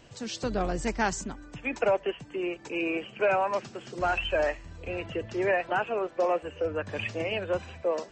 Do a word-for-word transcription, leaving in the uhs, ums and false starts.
što dolaze kasno. Svi protesti i sve ono što su naše inicijative, nažalost, dolaze sa zakašnjenjem, zato što